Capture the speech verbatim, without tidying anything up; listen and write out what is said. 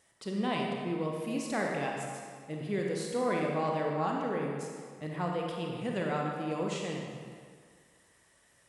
Tonight we will feast our guests and hear the story of all their wanderings and how they came hither out of the ocean.